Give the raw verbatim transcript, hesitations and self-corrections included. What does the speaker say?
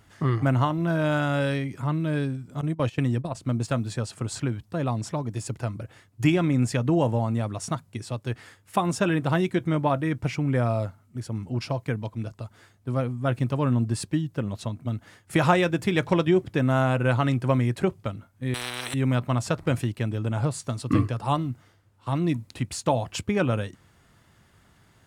Mm. Men han, eh, han, han är ju bara tjugonio bast, men bestämde sig alltså för att sluta i landslaget i september. Det minns jag då var en jävla snackis. Så att det fanns heller inte. Han gick ut med att bara, det är personliga liksom, orsaker bakom detta. Det var, verkar inte ha varit någon dispyt eller något sånt. Men, för jag hajade till, jag kollade ju upp det när han inte var med i truppen. I, i och med att man har sett Benfica en del den här hösten, så mm. tänkte jag att han, han är typ startspelare